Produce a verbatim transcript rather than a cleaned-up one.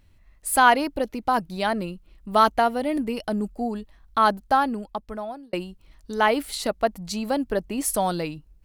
ਸਾਰੇ ਪ੍ਰਤੀਭਾਗੀਆਂ ਨੇ ਵਾਤਾਵਰਣ ਦੇ ਅਨੁਕੂਲ ਆਦਤਾਂ ਨੂੰ ਅਪਣਾਉਣ ਲਈ ਲਾਈਫ ਸ਼ਪਥ ਜੀਵਨ ਪ੍ਰਤੀ ਸਹੁੰ ਲਈ।